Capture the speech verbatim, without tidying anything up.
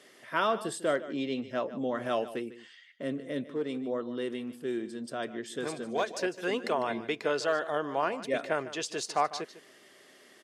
how to start eating health, more healthy and, and putting more living foods inside your system. And what to think on, because our, our minds yeah. become just as toxic